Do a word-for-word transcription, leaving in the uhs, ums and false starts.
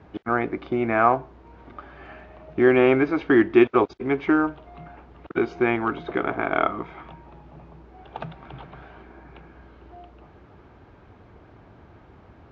Generate the key now. Your name, this is for your digital signature. For this thing, we're just going to have